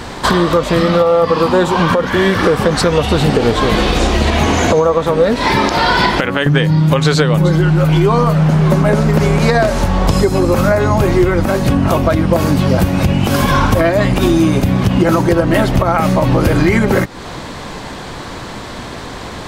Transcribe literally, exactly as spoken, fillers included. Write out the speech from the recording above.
Si aconseguim la per és un partit que defensa els nostres interessos. Alguna cosa més? Perfecte, onze segons. Pues jo només li diria que ens donaran les llibertats al País Valencià. Eh? I ja no queda més per poder dir.